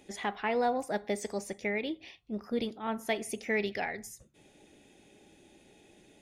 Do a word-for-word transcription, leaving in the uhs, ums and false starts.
have high levels of physical security, including on-site security guards.